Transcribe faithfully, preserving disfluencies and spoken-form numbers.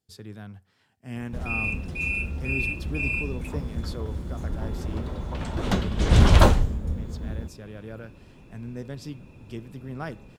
city then, and um, and it was it's a really cool little thing. And so got back to I F C, made some edits, yada yada yada, and then they eventually gave it the green light.